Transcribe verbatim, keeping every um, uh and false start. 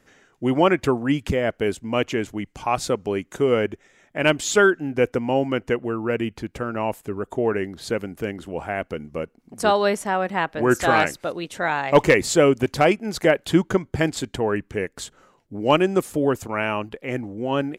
We wanted to recap as much as we possibly could, and I'm certain that the moment that we're ready to turn off the recording, seven things will happen. But it's always how it happens we're to trying. us, but we try. Okay, so the Titans got two compensatory picks, one in the fourth round and one